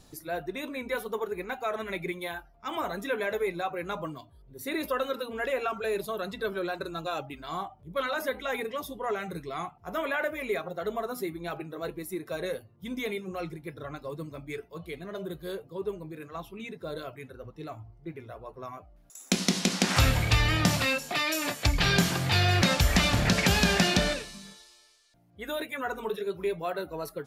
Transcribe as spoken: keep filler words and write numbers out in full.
திடீர்னு இந்தியா சுத்தப்படுறதுக்கு என்ன காரணம் நினைக்கிறீங்க? ஆமா, ரஞ்சில விளையாடவே இல்ல, அப்புறம் என்ன பண்ணோம்? இந்த சீரிஸ் தொடங்குறதுக்கு முன்னாடி எல்லா பிளேயர்ஸும் ரஞ்சி டிராஃபில விளையாண்டு இருந்தாங்க அப்படின்னா இப்ப நல்லா செட்டில் ஆகிருக்கலாம், சூப்பரா விளையாண்டு இருக்கலாம். அதான் விளையாடவே இல்லையா, அப்புறம் தடுமாறதான் செய்வீங்க அப்படின்ற மாதிரி பேசி இருக்காரு இந்திய அணியின் முன்னாள் கிரிக்கெட்டரான கௌதம் கம்பீர். ஓகே, என்ன நடந்திருக்கு, கௌதம் கம்பீர் என்னெல்லாம் சொல்லி இருக்காரு அப்படின்றத பத்தி எல்லாம் டீடைலா பார்க்கலாம். இது வரைக்கும் நடந்து முடிச்சிருக்கக்கூடிய பார்டர் கவாஸ்கர்